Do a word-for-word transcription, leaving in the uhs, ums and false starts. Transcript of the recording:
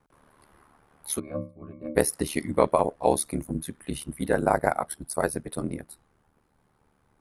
Zuerst wurde der westliche Überbau ausgehend vom südlichen Widerlager abschnittsweise betoniert.